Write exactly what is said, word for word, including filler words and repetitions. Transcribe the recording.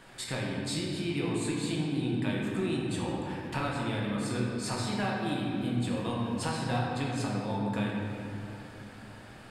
司会地域医療推進委員会副委員長、田無にあります指田委員長の指田淳さんをお迎え